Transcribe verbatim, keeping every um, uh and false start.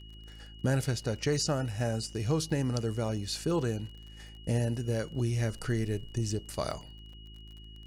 manifest.json has the host name and other values filled in, and that we have created the zip file.